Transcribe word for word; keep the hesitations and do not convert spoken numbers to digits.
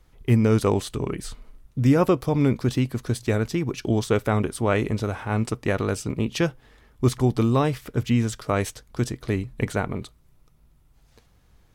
in those old stories. The other prominent critique of Christianity, which also found its way into the hands of the adolescent Nietzsche, was called The Life of Jesus Christ Critically Examined.